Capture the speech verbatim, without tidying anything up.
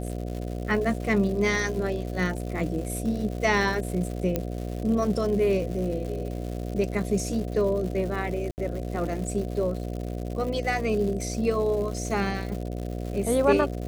andas caminando ahí en las callecitas, este, un montón de, de, de cafecitos, de bares, de restaurancitos, comida deliciosa. Este, bueno,